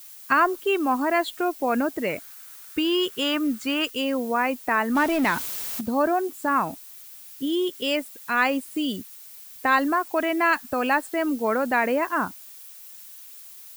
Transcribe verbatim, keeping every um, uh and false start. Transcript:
ᱟᱢ ᱠᱤ ᱢᱚᱦᱟᱨᱟᱥᱴᱨᱚ ᱯᱚᱱᱚᱛ ᱨᱮ ᱯᱤ ᱮᱢ ᱡᱮ ᱮ ᱳᱣᱟᱭ ᱛᱟᱞᱢᱟ ᱨᱮᱱᱟᱜ ᱫᱷᱚᱨᱚᱱ ᱥᱟᱣ ᱤ ᱮᱥ ᱟᱭ ᱥᱤ ᱛᱟᱞᱢᱟ ᱠᱚᱨᱮᱱᱟᱜ ᱛᱚᱞᱟᱥᱨᱮᱢ ᱜᱚᱲᱚ ᱫᱟᱲᱮᱭᱟᱜᱼᱟ ?